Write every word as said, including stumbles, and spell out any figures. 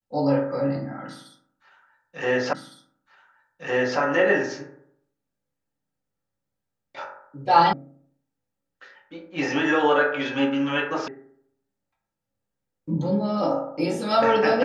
olarak öğreniyoruz. Ee, sen, e, sen nerelisin? Ben Bir İzmirli olarak yüzmeyi bilmemek nasıl? bunu yüzüme vurduğun